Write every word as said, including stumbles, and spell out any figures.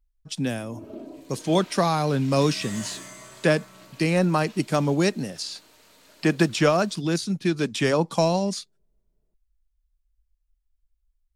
know before trial in motions that Dan might become a witness? Did the judge listen to the jail calls